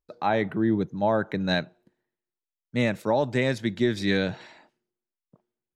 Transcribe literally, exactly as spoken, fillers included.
I agree with Mark in that, man, for all Dansby gives you,